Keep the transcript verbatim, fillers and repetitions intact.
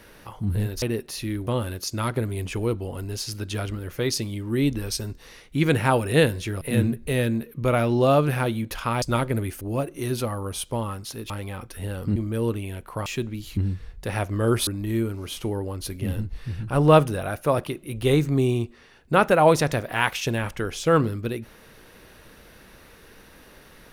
Mm-hmm. And it's it to fun. It's not going to be enjoyable. And this is the judgment they're facing. You read this and even how it ends, you're like, mm-hmm. and, and, but I loved how you tie, it's not going to be, what is our response? It's crying out to him. Mm-hmm. Humility and a cry should be mm-hmm. to have mercy, renew and restore once again. Mm-hmm. Mm-hmm. I loved that. I felt like it, it gave me, not that I always have to have action after a sermon, but it